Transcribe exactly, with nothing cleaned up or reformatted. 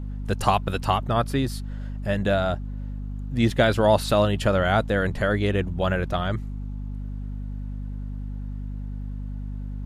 the top of the top Nazis, and uh, these guys were all selling each other out. They're interrogated one at a time.